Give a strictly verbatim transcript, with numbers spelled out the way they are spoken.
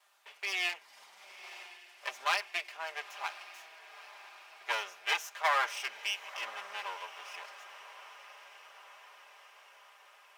Be, this might be kind of tight, because this car should be in the middle of the ship.